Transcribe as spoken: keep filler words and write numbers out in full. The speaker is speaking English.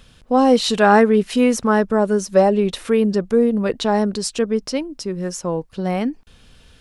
Why should I refuse my brother's valued friend a boon which I am distributing to his whole clan?